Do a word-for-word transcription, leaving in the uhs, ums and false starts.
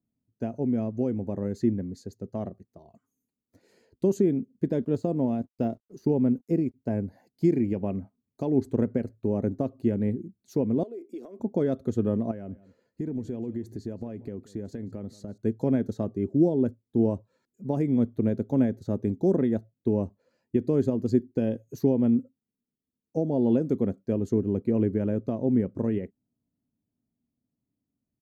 omia voimavaroja sinne, missä sitä tarvitaan. Tosin pitää kyllä sanoa, että Suomen erittäin kirjavan kalustorepertuaarin takia niin Suomella oli ihan koko jatkosodan ajan hirmuisia logistisia vaikeuksia sen kanssa, että koneita saatiin huollettua, vahingoittuneita koneita saatiin korjattua ja toisaalta sitten Suomen omalla lentokoneteollisuudellakin oli vielä jotain omia projekteja.